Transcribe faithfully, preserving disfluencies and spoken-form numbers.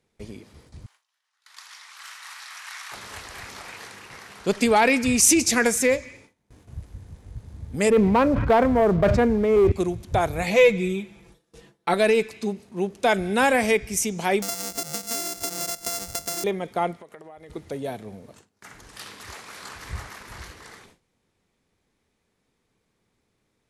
तो तिवारी जी इसी क्षण से मेरे मन, कर्म और वचन में एक रूपता रहेगी। अगर एक रूपता न रहे किसी भाई, मैं कान पकड़वाने को तैयार रहूंगा।